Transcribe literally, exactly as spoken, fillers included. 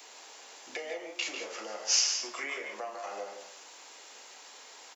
Then let me kill the fella. Grey and brown color.